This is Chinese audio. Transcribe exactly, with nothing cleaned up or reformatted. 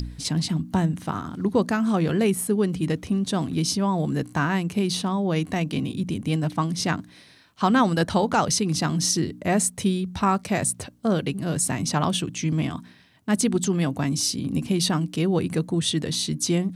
想想办法。如果刚好有类似问题的听众，也希望我们的答案可以稍微带给你一点点的方向。好，那我们的投稿信箱是 s t podcast 二零二三 小老鼠 gmail， 那记不住没有关系，你可以上给我一个故事的时间